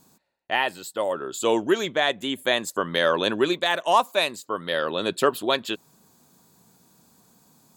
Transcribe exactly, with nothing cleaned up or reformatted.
as a starter. So really bad defense for Maryland, really bad offense for Maryland. The Terps went just